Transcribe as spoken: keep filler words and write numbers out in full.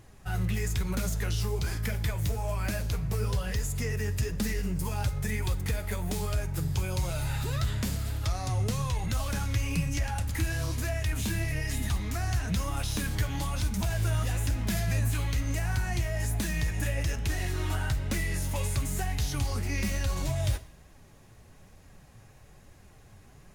Английском расскажу, каково это было. Из Керрит один, два, три, вот каково это было. Но рамин я открыл двери в жизнь, но ошибка может в этом. Ведь у меня есть ты, traded in my peace for some sexual heal.